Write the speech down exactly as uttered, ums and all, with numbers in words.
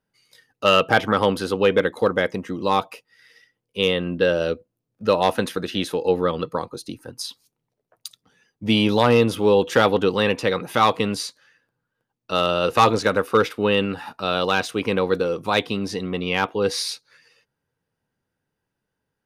Uh, Patrick Mahomes is a way better quarterback than Drew Lock, and uh, the offense for the Chiefs will overwhelm the Broncos defense. The Lions will travel to Atlanta, take on the Falcons. Uh, the Falcons got their first win uh, last weekend over the Vikings in Minneapolis.